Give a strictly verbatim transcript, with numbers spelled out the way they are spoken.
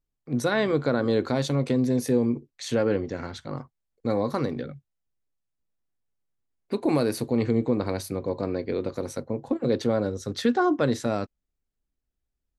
財務から見る会社の健全性を調べるみたいな話かな。なんかわかんないんだよな。どこまでそこに踏み込んだ話するのかわかんないけど、だからさ、このこういうのが一番なんだ。その中途半端にさ、